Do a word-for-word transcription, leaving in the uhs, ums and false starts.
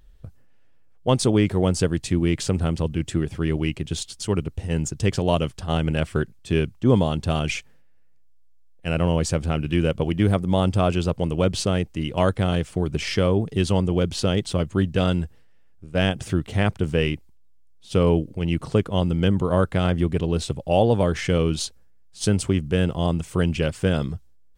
once a week or once every two weeks. Sometimes I'll do two or three a week. It just sort of depends. It takes a lot of time and effort to do a montage, and I don't always have time to do that, but we do have the montages up on the website. The archive for the show is on the website, so I've redone that through Captivate. So when you click on the member archive, you'll get a list of all of our shows since we've been on the Fringe F M.